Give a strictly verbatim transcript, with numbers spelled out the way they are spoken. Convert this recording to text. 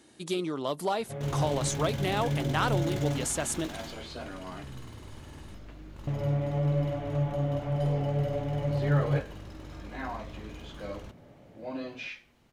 Regain your love life, call us right now, and not only will the assessment... That's our center line. Zero it, and now I do just go one inch